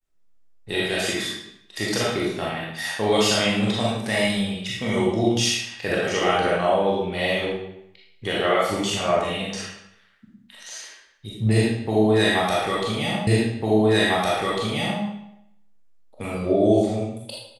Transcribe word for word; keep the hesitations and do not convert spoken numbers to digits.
E aí eu já fico, fico tranquilo também. Eu gosto também muito quando tem, tipo, um iogurte, que dá pra jogar uma granola, um mel, já joga a frutinha lá dentro. E depois aí uma tapioquinha. Depois aí uma tapioquinha com ovo.